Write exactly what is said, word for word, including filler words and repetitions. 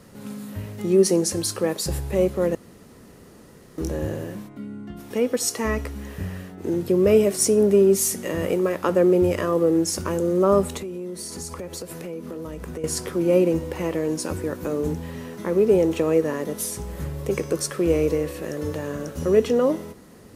using some scraps of paper from the paper stack. You may have seen these uh, in my other mini albums. I love to use scraps of paper like this, creating patterns of your own. I really enjoy that. It's, I think it looks creative and uh, original.